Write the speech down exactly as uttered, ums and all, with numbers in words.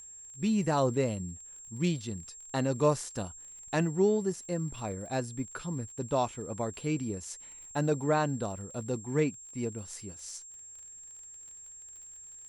Be thou then regent and Augusta, and rule this empire as becometh the daughter of Arcadius, and the granddaughter of the great Theodosius.